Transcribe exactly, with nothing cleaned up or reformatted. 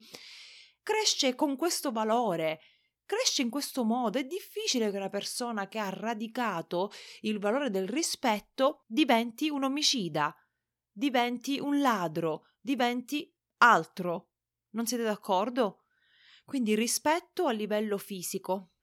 Cresce con questo valore, cresce in questo modo. È difficile che una persona che ha radicato il valore del rispetto diventi un omicida, diventi un ladro, diventi altro. Non siete d'accordo? Quindi rispetto a livello fisico,